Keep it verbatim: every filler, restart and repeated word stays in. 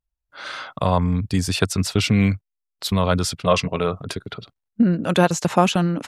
ähm, die sich jetzt inzwischen zu einer rein disziplinarischen Rolle entwickelt hat. Und du hattest davor schon